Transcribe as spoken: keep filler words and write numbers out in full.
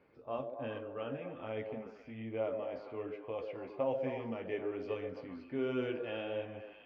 Up and running, I can see that my storage cluster is healthy, my data resiliency is good, and